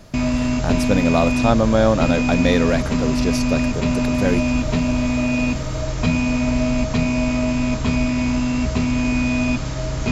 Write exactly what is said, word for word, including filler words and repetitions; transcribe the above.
and spending a lot of time on my own, and I, I made a record that was just like the, the very